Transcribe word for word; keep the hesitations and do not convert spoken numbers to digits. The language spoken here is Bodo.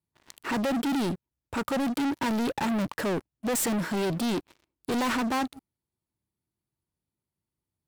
हादोरगिरि फखरुद्दीन आली आहमेदखौ बोसोन होयो दि एलाहाबाद